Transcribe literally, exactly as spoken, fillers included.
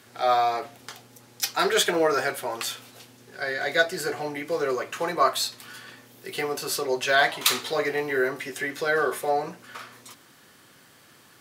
Uh, I'm just going to order the headphones. I, I got these at Home Depot. They're like twenty bucks. They came with this little jack. You can plug it into your M P three player or phone.